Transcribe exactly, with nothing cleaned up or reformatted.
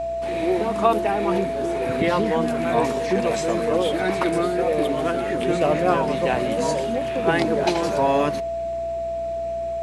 Da kommt einmal hin. Die haben uns zusammen, wie der hieß, reingeboren.